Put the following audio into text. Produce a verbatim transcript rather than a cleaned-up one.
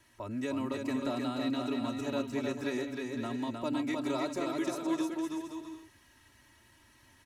ಪಂದ್ಯ ನೋಡೋಕ್ಕಿಂತ ನಾನೇನಾದ್ರೂ ಮಧ್ಯರಾತ್ರಿ ಇದ್ರೆ ನಮ್ಮಪ್ಪ ನಂಗೆ ಗ್ರಾಚಾರ ಬಿಡಿಸ್ಬೋದು.